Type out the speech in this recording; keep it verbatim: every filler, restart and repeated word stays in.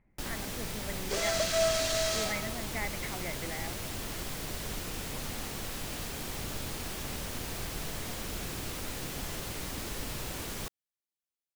อ่านหนังสือพิมพ์วันนี้ยังดูไหมนะมันกลายเป็นข่าวใหญ่ไปแล้ว